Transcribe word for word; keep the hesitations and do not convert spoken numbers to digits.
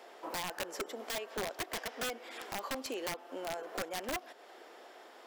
và cần sự chung tay của tất cả các bên, không chỉ là của nhà nước